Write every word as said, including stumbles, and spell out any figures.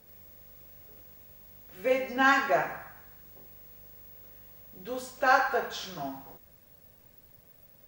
Веднага. Достатъчно.